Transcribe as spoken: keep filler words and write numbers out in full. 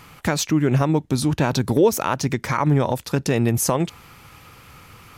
Studio in Hamburg besucht. Er hatte großartige Cameo-Auftritte in den Songs.